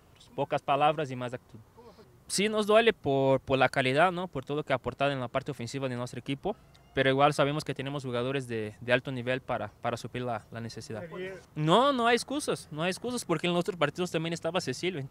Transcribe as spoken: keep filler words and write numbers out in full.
Pocas palabras y más actitud. Sí nos duele por, por la calidad, ¿no? Por todo lo que ha aportado en la parte ofensiva de nuestro equipo, pero igual sabemos que tenemos jugadores de, de alto nivel para, para suplir la, la necesidad. No, no hay excusas, no hay excusas porque en los otros partidos también estaba Cecilio.